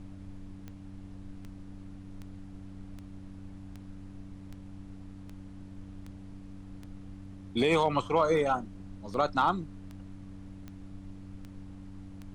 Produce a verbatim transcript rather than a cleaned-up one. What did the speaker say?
ليه، هو مشروع ايه يعني؟ مزرعة نعم؟